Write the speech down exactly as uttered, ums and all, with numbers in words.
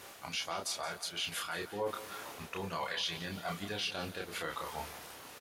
am Schwarzwald zwischen Freiburg und Donaueschingen am Widerstand der Bevölkerung.